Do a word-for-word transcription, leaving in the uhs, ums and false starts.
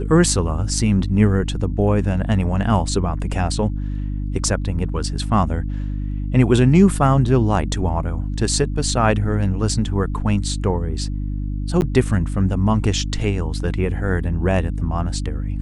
Ursula seemed nearer to the boy than anyone else about the castle, excepting it was his father, and it was a newfound delight to Otto to sit beside her and listen to her quaint stories, so different from the monkish tales that he had heard and read at the monastery.